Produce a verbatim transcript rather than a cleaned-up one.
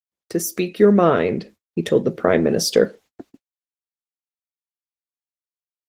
to speak your mind, he told the Prime Minister.